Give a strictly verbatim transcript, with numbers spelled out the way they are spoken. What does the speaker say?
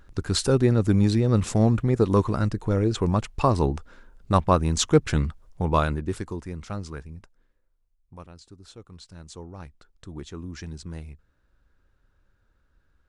The custodian of the museum informed me that local antiquaries were much puzzled, not by the inscription or by any difficulty in translating it, but as to the circumstance or rite to which allusion is made.